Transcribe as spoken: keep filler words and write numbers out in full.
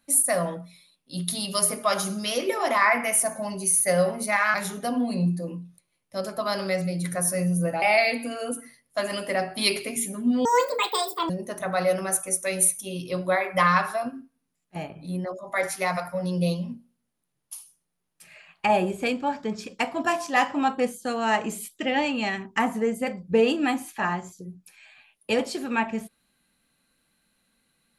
condição e que você pode melhorar dessa condição já ajuda muito. Então, tô tomando minhas medicações nos horários certos, fazendo terapia, que tem sido muito, muito importante para mim. Tô trabalhando umas questões que eu guardava é. e não compartilhava com ninguém. É, isso é importante. É compartilhar com uma pessoa estranha, às vezes é bem mais fácil. Eu tive uma questão